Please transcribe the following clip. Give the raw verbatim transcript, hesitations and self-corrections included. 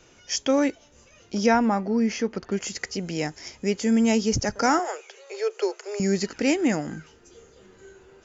Что я могу еще подключить к тебе? Ведь у меня есть аккаунт YouTube Music Premium.